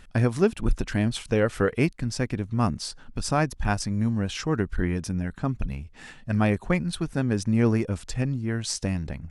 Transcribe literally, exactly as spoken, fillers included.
I have lived with the tramps there for eight consecutive months, besides passing numerous shorter periods in their company, and my acquaintance with them is nearly of ten years' standing.